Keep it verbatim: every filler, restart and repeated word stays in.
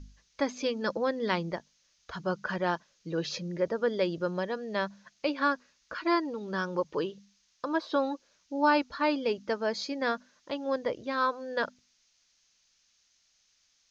ꯇꯁꯦꯡꯅ ꯑꯣꯟꯂꯥꯏꯟꯗ ꯊꯕꯛ ꯈꯔ ꯂꯣꯏꯁꯤꯟꯒꯗꯕ ꯂꯩꯕ ꯃꯔꯝꯅ ꯑꯩꯍꯥꯛ ꯈꯔ ꯅꯨꯡꯅꯥꯡꯕ ꯄꯣꯛꯏ, ꯑꯃꯁꯨꯡ ꯋꯥꯏ ꯐꯥꯏ ꯂꯩꯇꯕ ꯑꯁꯤꯅ ꯑꯩꯉꯣꯟꯗ ꯌꯥꯝꯅ